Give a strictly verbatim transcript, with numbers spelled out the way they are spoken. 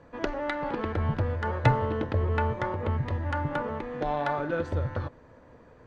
बालसखा